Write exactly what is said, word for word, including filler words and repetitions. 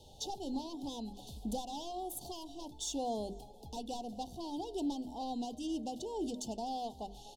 شب ما هم دراز خواهد شد، اگر به خانه من آمدی به جای چراغ.